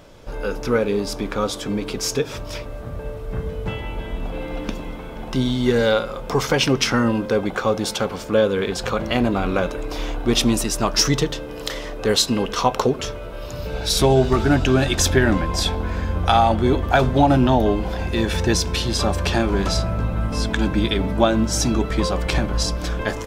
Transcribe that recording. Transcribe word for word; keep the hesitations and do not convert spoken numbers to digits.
A thread is because to make it stiff. The uh, professional term that we call this type of leather is called aniline leather, which means it's not treated. There's no top coat. So we're gonna do an experiment. Uh, we, I wanna know if this piece of canvas is gonna be a one single piece of canvas. I